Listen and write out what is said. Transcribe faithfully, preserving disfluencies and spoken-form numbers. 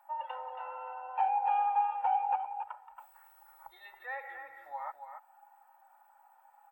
Il était une fois